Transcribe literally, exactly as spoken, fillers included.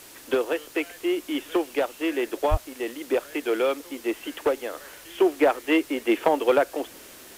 de respecter et sauvegarder les droits et les libertés de l'homme et des citoyens, sauvegarder et défendre la Constitution.